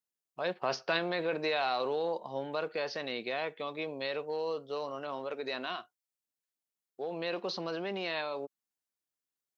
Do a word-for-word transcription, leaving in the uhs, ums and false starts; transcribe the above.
भाई first time में कर दिया, और वो होमवर्क ऐसे नहीं किया है, क्योंकि मेरे को जो उन्होंने होमवर्क दिया ना, वो मेरे को समझ में नहीं आया वो।